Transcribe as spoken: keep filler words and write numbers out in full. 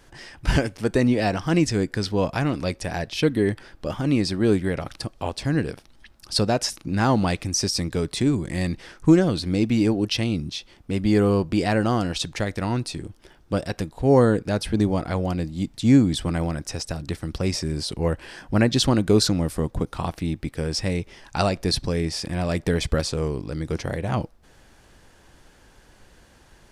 But, but then you add honey to it because, well, I don't like to add sugar, but honey is a really great alternative. So that's now my consistent go-to. And who knows, maybe it will change. Maybe it'll be added on or subtracted onto. But at the core, that's really what I want to use when I want to test out different places, or when I just want to go somewhere for a quick coffee because, hey, I like this place and I like their espresso. Let me go try it out.